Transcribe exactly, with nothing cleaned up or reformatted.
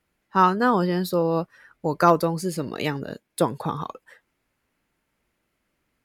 好，那我先说我高中是什么样的状况好了。